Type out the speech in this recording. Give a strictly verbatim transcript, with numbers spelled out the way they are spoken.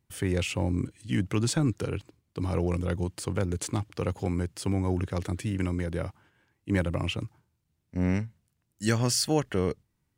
För er som ljudproducenter, de här åren där det har gått så väldigt snabbt och det har kommit så många olika alternativ inom media, i mediebranschen? Mm. Jag har svårt att